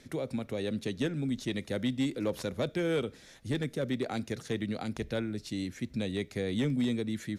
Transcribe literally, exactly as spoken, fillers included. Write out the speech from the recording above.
tu ak matuwaayam ca jël mu ngi ci yéen kabi di l'observateur yéen kabi di enquête xëy di ñu enquêtal ci fitna yeeg yëngu-yëngal yi fi